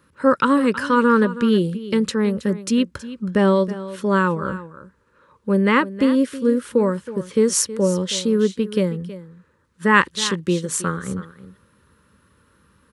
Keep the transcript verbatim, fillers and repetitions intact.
Her eye caught on a bee entering a deep-belled flower. When that bee flew forth with his spoil, she would begin. That should be the sign.